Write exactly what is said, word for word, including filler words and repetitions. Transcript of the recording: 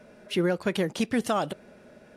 You real quick here. Keep your thought.